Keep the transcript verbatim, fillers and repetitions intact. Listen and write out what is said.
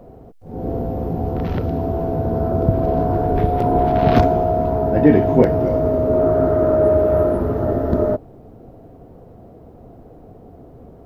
I did it quick, though.